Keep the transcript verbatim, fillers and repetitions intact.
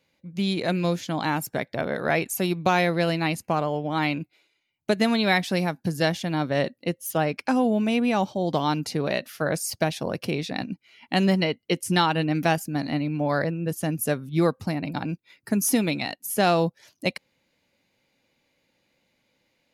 the emotional aspect of it, right? So you buy a really nice bottle of wine, but then when you actually have possession of it, it's like, oh, well, maybe I'll hold on to it for a special occasion. And then it it's not an investment anymore in the sense of you're planning on consuming it. So it